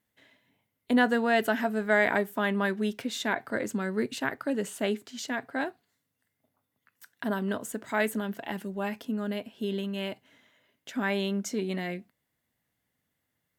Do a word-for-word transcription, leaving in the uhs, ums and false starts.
In other words, I have a very, I find my weakest chakra is my root chakra, the safety chakra. And I'm not surprised, and I'm forever working on it, healing it, trying to, you know,